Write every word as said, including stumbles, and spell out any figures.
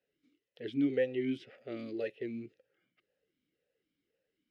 There's new menus, uh, like in